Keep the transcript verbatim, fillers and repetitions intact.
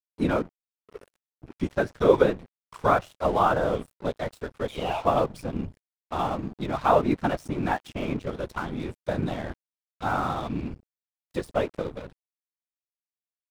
you know, because COVID crushed a lot of like extracurricular yeah. clubs, and um, you know, how have you kind of seen that change over the time you've been there, um, despite COVID?